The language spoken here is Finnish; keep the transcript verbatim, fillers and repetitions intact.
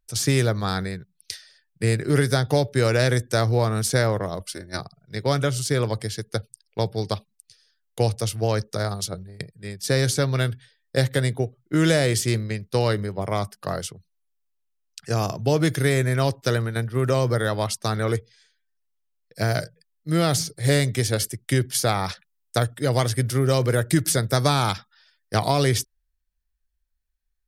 silmää, niin, niin yritetään kopioida erittäin huonoin seurauksiin. Ja niin kuin Anderson Silvakin sitten lopulta kohtasi voittajansa, niin, niin se ei ole semmoinen ehkä niin kuin yleisimmin toimiva ratkaisu. Ja Bobby Greenin otteleminen Drew Doberia vastaan niin oli äh, myös henkisesti kypsää, tai, ja varsinkin Drew Doberia kypsentävää ja alist